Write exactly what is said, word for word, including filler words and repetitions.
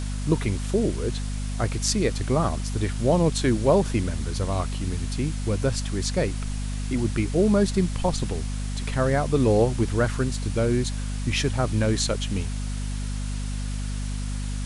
Looking forward, I could see at a glance that if one or two wealthy members of our community were thus to escape, it would be almost impossible to carry out the law with reference to those who should have no such means.